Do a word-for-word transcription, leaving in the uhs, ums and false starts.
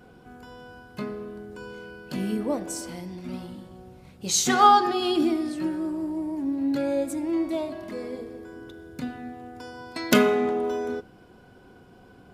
He once had me, he showed me his room, isn't it good?